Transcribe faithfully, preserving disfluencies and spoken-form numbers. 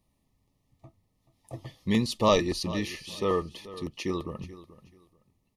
Mince pie is a dish served to children.